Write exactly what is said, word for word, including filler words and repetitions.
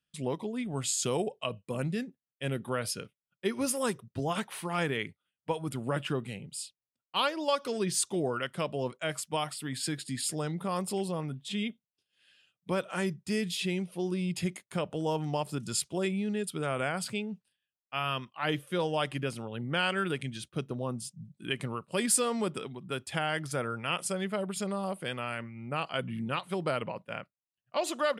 locally were so abundant and aggressive. It was like Black Friday, but with retro games. I luckily scored a couple of Xbox three sixty Slim consoles on the cheap, but I did shamefully take a couple of them off the display units without asking. Um, I feel like it doesn't really matter. They can just put the ones, they can replace them with the, with the tags that are not seventy-five percent off. And I'm not, I do not feel bad about that. I also grabbed